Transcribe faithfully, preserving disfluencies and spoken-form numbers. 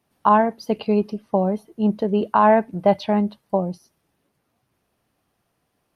Arab Security Force into the Arab Deterrent Force.